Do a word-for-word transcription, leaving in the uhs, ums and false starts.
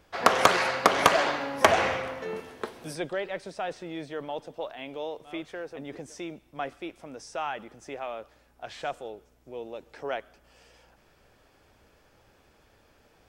This is a great exercise to use your multiple angle features, and you can see my feet from the side. You can see how a, a shuffle will look correct.